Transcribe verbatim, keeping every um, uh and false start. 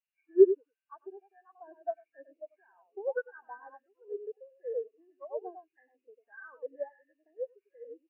A crescer na parte da assistência social. Todo trabalho, principalmente do terceiro, que envolve a assistência social, ele tem que ser